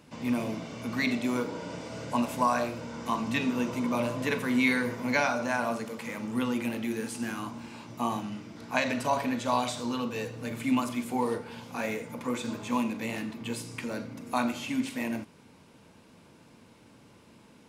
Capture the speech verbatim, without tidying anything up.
you know, agreed to do it on the fly. Um, didn't really think about it. Did it for a year. When I got out of that, I was like, okay, I'm really gonna do this now. Um, I had been talking to Josh a little bit, like a few months before I approached him to join the band, just because I'm a huge fan of